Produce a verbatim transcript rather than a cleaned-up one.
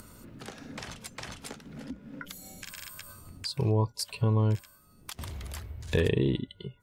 So what can I... Hey.